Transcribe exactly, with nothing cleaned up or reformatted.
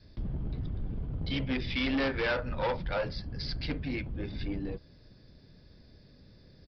Die Befehle werden oft als Skippy-Befehle